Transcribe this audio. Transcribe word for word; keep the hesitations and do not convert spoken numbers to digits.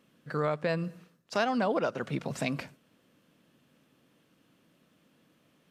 grew up in, so I don't know what other people think.